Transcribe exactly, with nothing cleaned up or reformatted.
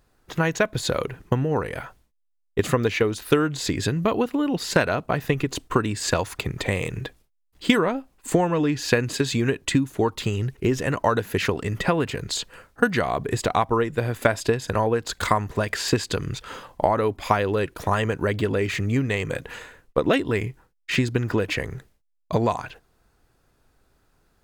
Tonight's episode, Memoria. It's from the show's third season, but with a little setup, I think it's pretty self-contained. Hera, formerly Census Unit two fourteen, is an artificial intelligence. Her job is to operate the Hephaestus and all its complex systems, autopilot, climate regulation, you name it. But lately, she's been glitching. A lot.